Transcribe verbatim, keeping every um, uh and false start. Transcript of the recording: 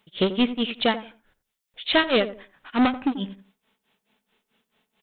ये ही सीख जाए। शायद हम अपनी